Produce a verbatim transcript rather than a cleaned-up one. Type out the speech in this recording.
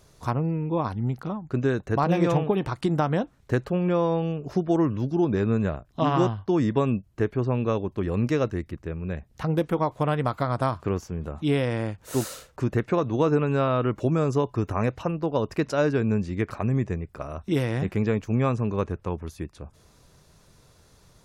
가는 거 아닙니까? 근데 대통령, 만약에 정권이 바뀐다면? 대통령 후보를 누구로 내느냐. 이것도 아. 이번 대표 선거하고 또 연계가 돼 있기 때문에. 당대표가 권한이 막강하다? 그렇습니다. 예. 또 그 대표가 누가 되느냐를 보면서 그 당의 판도가 어떻게 짜여져 있는지 이게 가늠이 되니까. 예. 굉장히 중요한 선거가 됐다고 볼 수 있죠.